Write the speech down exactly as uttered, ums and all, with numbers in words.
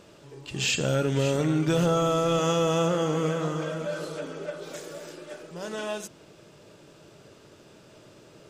که شرمنده من از